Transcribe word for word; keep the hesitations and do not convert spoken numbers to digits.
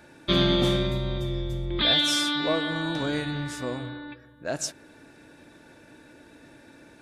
That's what we're waiting for. That's